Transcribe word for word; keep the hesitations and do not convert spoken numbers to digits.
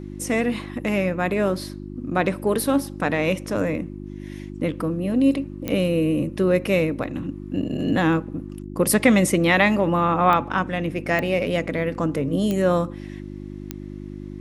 hacer eh, varios, varios cursos para esto de, del community. Eh, tuve que, bueno, na- cursos que me enseñaran cómo a, a planificar y, y a crear el contenido,